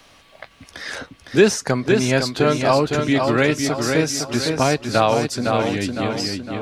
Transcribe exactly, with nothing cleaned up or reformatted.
This company has turned out to be a great success despite doubts in earlier years.